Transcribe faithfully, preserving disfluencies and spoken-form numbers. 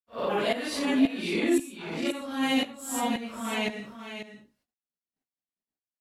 whatever term you use, ideal client, solid client, client,